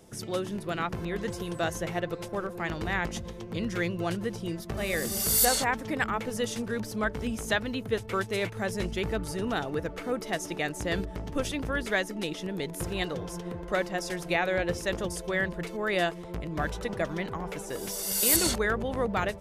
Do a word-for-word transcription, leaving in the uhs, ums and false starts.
Explosions went off near the team bus ahead of a quarterfinal match, injuring one of the team's players. South African opposition groups marked the seventy-fifth birthday of President Jacob Zuma with a protest against him, pushing for his resignation amid scandals. Protesters gathered at a central square in Pretoria and marched to government offices. And a wearable robotic